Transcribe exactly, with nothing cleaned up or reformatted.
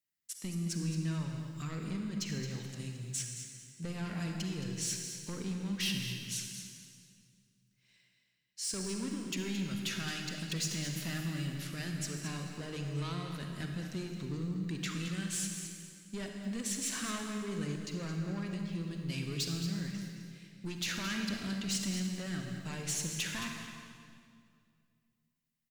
Things we know are immaterial things. They are ideas or emotions. So we wouldn't dream of trying to understand family and friends without letting love and empathy bloom between us. Yet this is how we relate to our more than human neighbors on earth. We try to understand them by subtracting